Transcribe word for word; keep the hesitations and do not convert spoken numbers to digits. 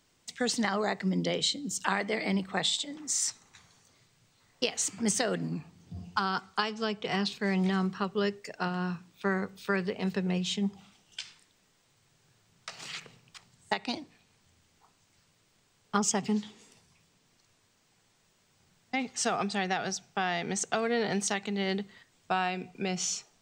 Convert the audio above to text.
Personnel recommendations. Are there any questions? Yes, Miz Oden. Uh, I'd like to ask for a non-public uh, for further information. Second? I'll second. Okay, so I'm sorry, that was by Miz Oden and seconded by Miz